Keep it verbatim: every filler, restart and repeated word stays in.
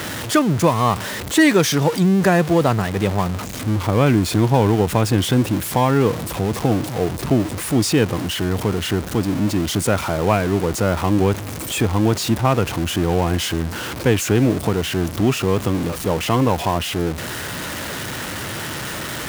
症状啊，这个时候应该拨打哪一个电话呢？嗯，海外旅行后，如果发现身体发热、头痛、呕吐、腹泻等时，或者是不仅仅是在海外，如果在韩国去韩国其他的城市游玩时，被水母或者是毒蛇等咬伤的话，是